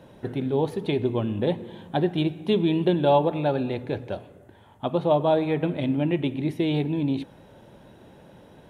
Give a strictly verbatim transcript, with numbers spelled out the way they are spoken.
Loss ചെയ്തുകൊണ്ട് അത് തിരിച്ച് വീണ്ടും ലോവർ ലെവലിലേക്ക് എത്താം. അപ്പോൾ സ്വാഭാവികമായിട്ടും എൻ വൺ ഡിക്രീസ് ചെയ്യായിരുന്നു ഇനീഷ്യൽ